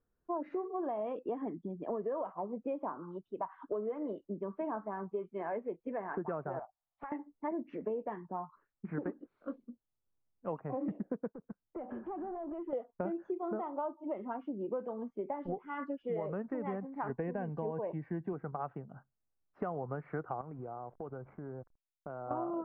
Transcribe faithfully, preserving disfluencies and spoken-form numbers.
哇，舒芙蕾也很接近，我觉得我还是揭晓谜题吧。我觉得你已经非常非常接近，而且基本上是叫啥？答对了。它它是纸杯蛋糕。纸杯，OK。对，它真的就是跟戚风蛋糕基本上是一个东西，但是它就是我们这边纸杯蛋糕其实就是 muffin 啊，像我们食堂里啊，或者是呃